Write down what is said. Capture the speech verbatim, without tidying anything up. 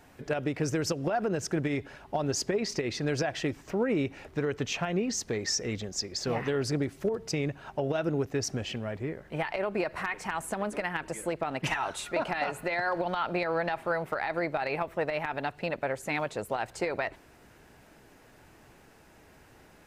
Uh, because there's eleven that's going to be on the space station. There's actually three that are at the Chinese Space Agency. So yeah. there's going to be fourteen, eleven with this mission right here. Yeah, it'll be a packed house. Someone's going to have to sleep on the couch because there will not be enough room for everybody. Hopefully they have enough peanut butter sandwiches left too. But